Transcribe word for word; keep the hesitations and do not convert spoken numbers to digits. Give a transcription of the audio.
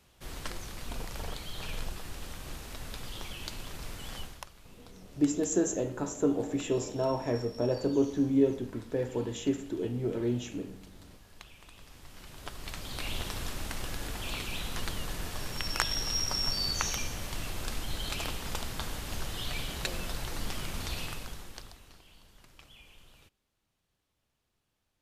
Businesses and custom officials now have a palatable two years to prepare for the shift to a new arrangement.